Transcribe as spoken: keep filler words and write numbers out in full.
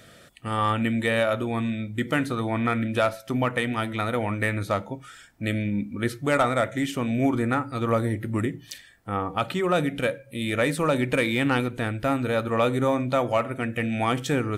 ನಿಮಗೆ ಅದು ಒಂದು ಡಿಪೆಂಡ್ಸ್. ಅದು ಒನ್ ನಿಮ್ಗೆ ಜಾಸ್ತಿ ತುಂಬ ಟೈಮ್ ಆಗಿಲ್ಲ ಅಂದರೆ ಒನ್ ಡೇನು ಸಾಕು. ನಿಮ್ಮ ರಿಸ್ಕ್ ಬೇಡ ಅಂದರೆ ಅಟ್ಲೀಸ್ಟ್ ಒಂದು ಮೂರು ದಿನ ಅದರೊಳಗೆ ಇಟ್ಬಿಡಿ. ಅಕ್ಕಿ ಒಳಗಿಟ್ರೆ, ಈ ರೈಸ್ ಒಳಗಿಟ್ರೆ ಏನಾಗುತ್ತೆ ಅಂತ ಅಂದರೆ ಅದರೊಳಗಿರೋವಂಥ ವಾಟರ್ ಕಂಟೆಂಟ್, ಮಾಯಿಶ್ಚರ್ ಇರುತ್ತೆ